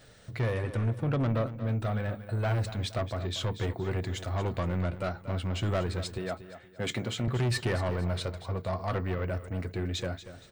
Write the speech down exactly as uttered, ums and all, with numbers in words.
Okei, eli tämmöinen fundamentaalinen lähestymistapa siis sopii, kun yritystä halutaan ymmärtää mahdollisimman syvällisesti ja myöskin tuossa niin riskien hallinnassa, että kun halutaan arvioida, että minkä tyylisiä